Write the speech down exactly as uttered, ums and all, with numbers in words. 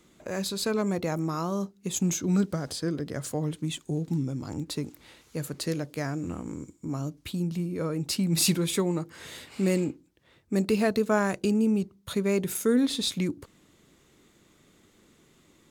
Altså selvom at jeg er meget, jeg synes umiddelbart selv, at jeg er forholdsvis åben med mange ting. Jeg fortæller gerne om meget pinlige og intime situationer. Men, men det her, det var inde i mit private følelsesliv.